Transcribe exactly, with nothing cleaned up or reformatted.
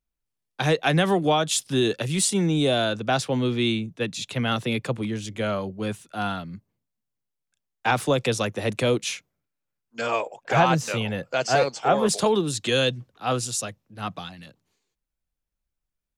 I I never watched the. Have you seen the uh, the basketball movie that just came out? I think a couple years ago with um, Affleck as like the head coach. No, God, I haven't no. seen it. That sounds I, horrible. I was told it was good. I was just like not buying it.